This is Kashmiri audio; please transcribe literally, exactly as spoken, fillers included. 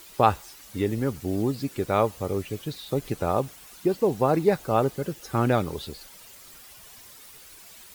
پژھ ییٚلہ مےٚ بوٗز ز کتاب فروشس چھےٚ سۄ کتاب یۄس بہٕ واریاہ کالہٕ پیٹھٕ ژھانڈان اوسُس۔